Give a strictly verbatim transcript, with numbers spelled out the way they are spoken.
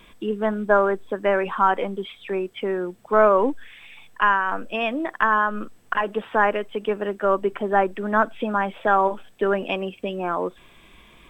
even though it's a very hard industry to grow um, in, um, I decided to give it a go because I do not see myself doing anything else